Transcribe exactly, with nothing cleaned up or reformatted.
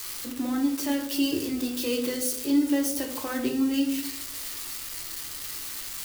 Monitor key indicators, invest accordingly.